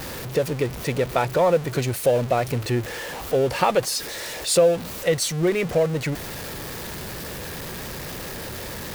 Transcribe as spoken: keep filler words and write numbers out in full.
difficult to get back on it because you've fallen back into old habits. So it's really important that you